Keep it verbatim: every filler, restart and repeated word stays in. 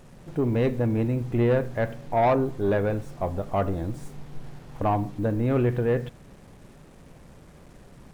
To make the meaning clear at all levels of the audience, from the neo-literate